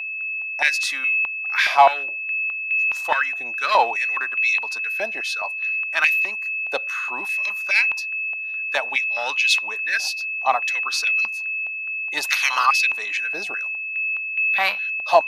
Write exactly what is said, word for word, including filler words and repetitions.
as to how far you can go in order to be able to defend yourself. And I think the proof of that, that we all just witnessed on October seventh, is the Hamas invasion of Israel. Right.